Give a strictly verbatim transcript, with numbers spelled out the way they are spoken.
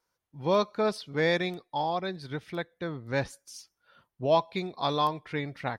Workers wearing orange reflective vests walking along train tracks.